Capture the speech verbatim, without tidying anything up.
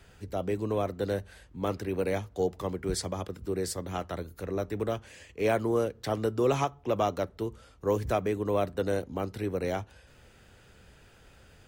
ඉතාබේ ගුණවර්ධන මන්ත්‍රීවරයා කෝප් කමිටුවේ සභාපතිතුරේ සඳහා තරග කරලා තිබුණා. ඒ අනුව ඡන්ද දොළහක් ලබාගත්තු රෝහිත අබේගුණවර්ධන මන්ත්‍රීවරයා